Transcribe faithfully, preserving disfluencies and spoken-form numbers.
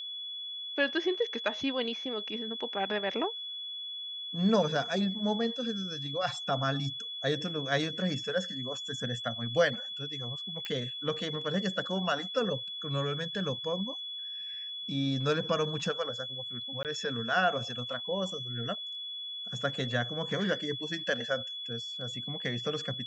Pero tú sientes que está así buenísimo que dices, no puedo parar de verlo. No, o sea, hay momentos en donde digo hasta malito. Hay otros, lu- hay otras historias que digo, esta historia está muy buena. Entonces, digamos como que lo que me parece que está como malito, lo, normalmente lo pongo y no le paro muchas bolas. O sea, como que me pongo en el celular o hacer otra cosa, bla, bla, bla, hasta que ya como que, oiga, aquí me puse interesante. Entonces, así como que he visto los capítulos.